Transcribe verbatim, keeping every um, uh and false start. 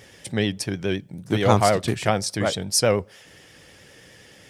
made to the, the, the Ohio Constitution. Constitution. Right. So